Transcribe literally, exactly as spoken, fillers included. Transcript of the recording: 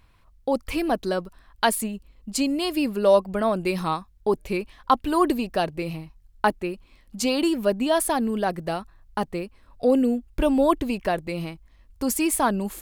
ਉੱਥੇ ਮਤਲਬ ਅਸੀਂ ਜਿੰਨੇ ਵੀ ਵਲੌਗ ਬਣਾਉਂਦੇ ਹਾਂ ਉੱਥੇ ਅਪਲੋਡ ਵੀ ਕਰਦੇ ਹੈ ਅਤੇ ਜਿਹੜੀ ਵਧੀਆ ਸਾਨੂੰ ਲੱਗਦਾ ਅਤੇ ਉਹਨੂੰ ਪ੍ਰਮੋਟ ਵੀ ਕਰਦੇ ਹੈ ਤੁਸੀਂ ਸਾਨੂੰ